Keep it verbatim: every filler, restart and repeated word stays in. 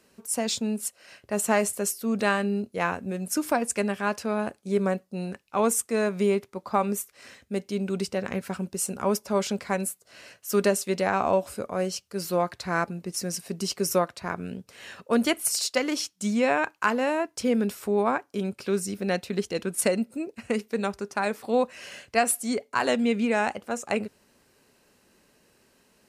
Sessions. Das heißt, dass du dann ja mit dem Zufallsgenerator jemanden ausgewählt bekommst, mit dem du dich dann einfach ein bisschen austauschen kannst, so dass wir da auch für euch gesorgt haben, beziehungsweise für dich gesorgt haben. Und jetzt stelle ich dir alle Themen vor, inklusive natürlich der Dozenten. Ich bin auch total froh, dass die alle mir wieder etwas eingebracht